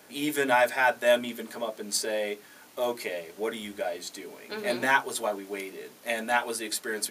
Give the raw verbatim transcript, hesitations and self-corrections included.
even I've had them even come up and say, okay, what are you guys doing? Mm-hmm. And that was why we waited. And that was the experience